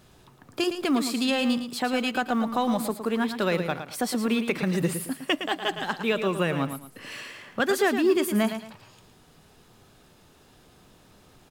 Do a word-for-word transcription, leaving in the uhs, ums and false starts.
って言っても知り合いに喋り方も顔もそっくりな人がいるから久しぶりって感じですありがとうございます。私は ビー ですね。